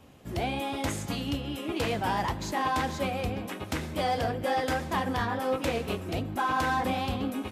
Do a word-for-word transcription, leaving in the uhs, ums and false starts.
Nestírjeva rakšáře, gelor, gelor, tarnálově, get mink páreng.